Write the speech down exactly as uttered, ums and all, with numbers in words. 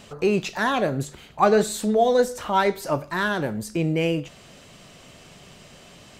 H atoms are the smallest types of atoms in nature.